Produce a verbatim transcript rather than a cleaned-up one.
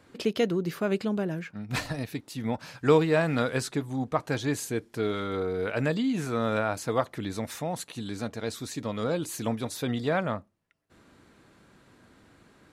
Avec les cadeaux, des fois avec l'emballage. Effectivement. Lauriane, est-ce que vous partagez cette euh, analyse, à savoir que les enfants, ce qui les intéresse aussi dans Noël, c'est l'ambiance familiale ?